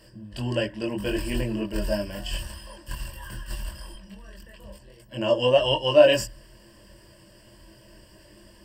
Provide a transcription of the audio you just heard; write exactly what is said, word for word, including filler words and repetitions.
do like a little bit of healing, a little bit of damage. And all that, all, all that is